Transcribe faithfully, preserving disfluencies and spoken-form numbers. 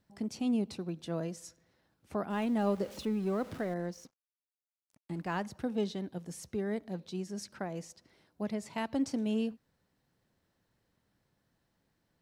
Continue to rejoice, for I know that through your prayers and God's provision of the Spirit of Jesus Christ, what has happened to me